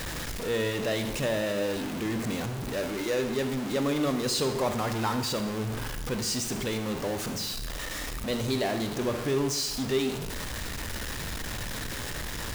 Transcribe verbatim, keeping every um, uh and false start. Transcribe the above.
øh, der ikke kan løbe mere. Jeg, jeg, jeg, jeg må indrømme, at jeg så godt nok langsom ud på det sidste play mod Dolphins. Men helt ærligt, det var Bills idé.